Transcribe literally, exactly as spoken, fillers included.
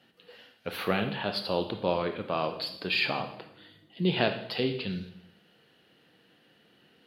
A friend has told the boy about the shop, and he had taken